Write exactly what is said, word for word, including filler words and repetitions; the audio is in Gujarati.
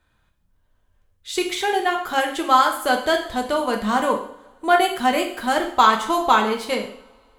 શિક્ષણના ખર્ચમાં સતત થતો વધારો મને ખરેખર પાછો પાડે છે.